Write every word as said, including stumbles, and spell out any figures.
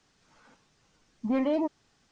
wir